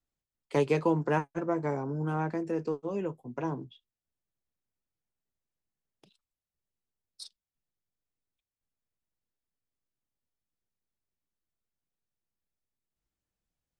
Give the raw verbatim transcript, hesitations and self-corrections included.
que hay que comprar para que hagamos una vaca entre todos y los compramos.